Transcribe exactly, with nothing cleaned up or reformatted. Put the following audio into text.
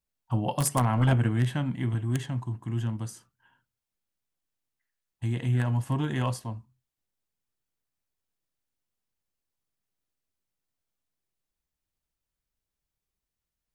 هو اصلا عاملها بريفيشن ايفالويشن كونكلوجن بس. هي هي المفروض ايه اصلا؟